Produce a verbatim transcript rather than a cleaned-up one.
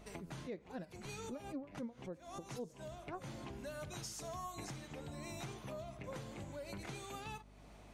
Hey, kind of. Let me work him over a little bit. Now the song is getting a little oh, oh, waking you up.